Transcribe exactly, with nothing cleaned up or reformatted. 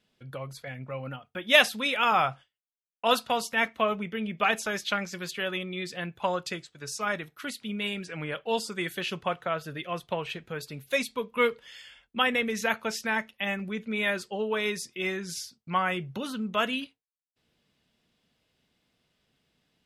a Gogs fan growing up. But yes, we are Ozpol Snack Pod. We bring you bite-sized chunks of Australian news and politics with a side of crispy memes, and we are also the official podcast of the Ozpol Shitposting Facebook group. My name is Zachla Snack, and with me, as always, is my bosom buddy.